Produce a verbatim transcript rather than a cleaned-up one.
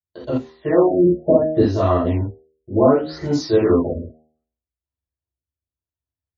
The film set design was considerable.